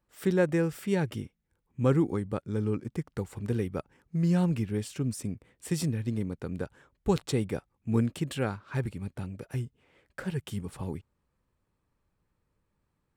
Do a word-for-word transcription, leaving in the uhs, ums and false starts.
ꯐꯤꯂꯥꯗꯦꯜꯐꯤꯌꯥꯒꯤ ꯃꯔꯨꯑꯣꯏꯕ ꯂꯂꯣꯜ-ꯏꯇꯤꯛ ꯇꯧꯐꯝꯗ ꯂꯩꯕ ꯃꯤꯌꯥꯝꯒꯤ ꯔꯦꯁꯠꯔꯨꯝꯁꯤꯡ ꯁꯤꯖꯤꯟꯅꯔꯤꯉꯩ ꯃꯇꯝꯗ ꯄꯣꯠ-ꯆꯩꯒ ꯃꯨꯟꯈꯤꯗ꯭ꯔꯥ ꯍꯥꯏꯕꯒꯤ ꯃꯇꯥꯡꯗ ꯑꯩ ꯈꯔ ꯀꯤꯕ ꯐꯥꯎꯏ ꯫